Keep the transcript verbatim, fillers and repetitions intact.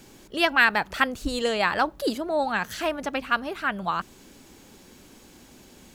เรียกมาแบบทันทีเลยอะแล้วกี่ชั่วโมงอะใครมันจะไปทำให้ทันวะ